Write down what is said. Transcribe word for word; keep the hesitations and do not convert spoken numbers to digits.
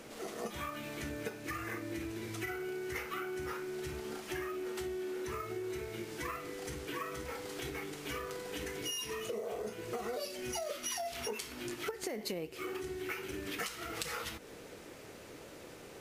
What's that, Jake?